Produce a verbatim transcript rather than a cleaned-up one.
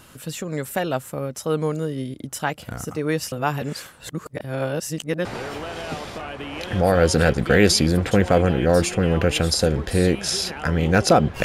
inflationen jo falder for tredje måned i, i træk, ja. Så det er jo efter, var han slug og Silkenet. Kamara hasn't had the greatest season. twenty-five hundred yards, twenty-one touchdowns, seven picks. I mean, that's not bad.